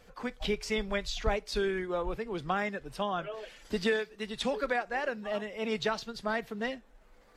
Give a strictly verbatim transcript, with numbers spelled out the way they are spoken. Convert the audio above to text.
quick kicks in, went straight to, uh, well, I think it was Main at the time. Did you did you talk about that and, and any adjustments made from there?